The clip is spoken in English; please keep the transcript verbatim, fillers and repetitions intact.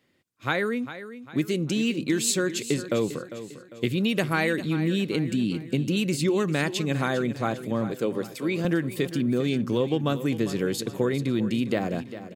Hiring? With Indeed, your search is over. If you need to hire, you need Indeed. Indeed is your matching and hiring platform with over three hundred fifty million global monthly visitors, according to Indeed data,